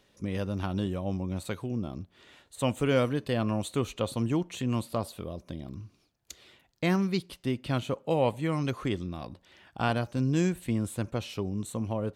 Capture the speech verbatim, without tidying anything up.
med den här nya omorganisationen, som för övrigt är en av de största som gjorts inom statsförvaltningen. En viktig, kanske avgörande skillnad är att det nu finns en person som har ett